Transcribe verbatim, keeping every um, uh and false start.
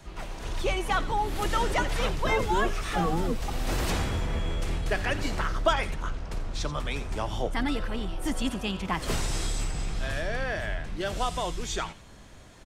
天下功夫都将尽归我手。得赶紧打败他！什么没影妖后，咱们也可以自己组建一支大军。哎，眼花爆竹小